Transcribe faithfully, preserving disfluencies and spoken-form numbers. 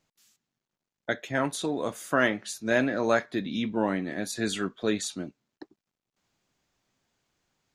A council of Franks then elected Ebroin as his replacement.